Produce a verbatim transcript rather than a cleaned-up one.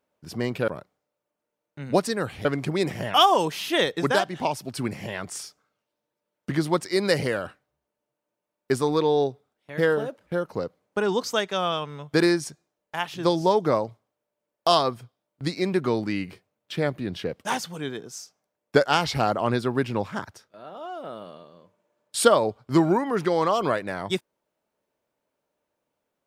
this main character. Mm-hmm. What's in her hair? Can we enhance? Oh, shit. Is Would that... that be possible to enhance? Because what's in the hair is a little hair, hair clip? Hair clip. But it looks like... um that is Ash's... the logo of the Indigo League Championship. That's what it is. That Ash had on his original hat. Oh. So, the rumors going on right now... You